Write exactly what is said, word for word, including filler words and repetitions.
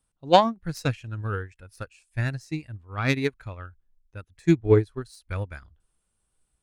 A long procession emerged of such fantasy and variety of color that the two boys were spellbound.